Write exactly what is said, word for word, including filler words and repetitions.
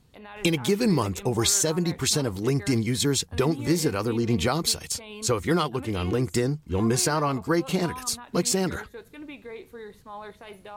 In a given month, over seventy percent of LinkedIn users don't visit other leading job sites. So if you're not looking on LinkedIn, you'll miss out on great candidates like Sandra. So it's going to be great for your smaller size dog.